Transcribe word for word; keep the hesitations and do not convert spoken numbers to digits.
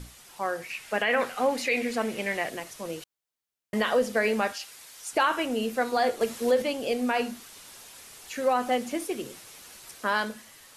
harsh, but I don't, oh, Strangers on the Internet, an explanation. And that was very much stopping me from like living in my true authenticity. Um,